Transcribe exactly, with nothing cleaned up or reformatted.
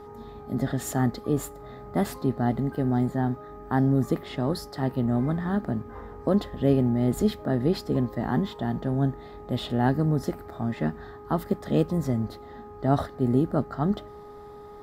Interessant ist, dass die beiden gemeinsam an Musikshows teilgenommen haben und regelmäßig bei wichtigen Veranstaltungen der Schlagermusikbranche aufgetreten sind. Doch die Liebe kommt